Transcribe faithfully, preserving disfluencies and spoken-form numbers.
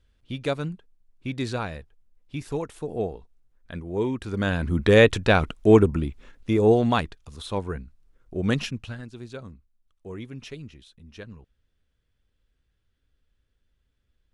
He governed, he desired, he thought for all, and woe to the man who dared to doubt audibly the all-might of the sovereign, or mention plans of his own, or even changes in general.